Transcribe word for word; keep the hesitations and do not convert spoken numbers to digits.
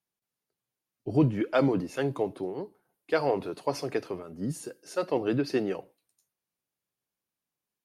Route du Hameau des Cinq Cantons, quarante, trois cent quatre-vingt-dix Saint-André-de-Seignanx